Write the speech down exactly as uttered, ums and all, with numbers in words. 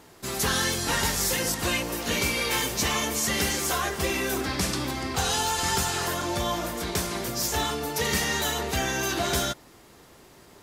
Time passes quickly and chances are few. I won't stop till I'm through.